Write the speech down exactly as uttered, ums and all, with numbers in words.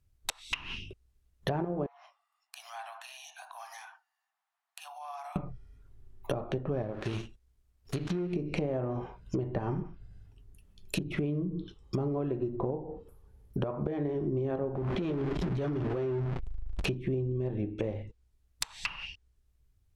Dano weng kingadogi agonya ki woro dok gitwerogi gitye ki kero me tam ki cwiny ma ngoligi kop dok bene mito gutim jami weng ki cwiny me ribbe.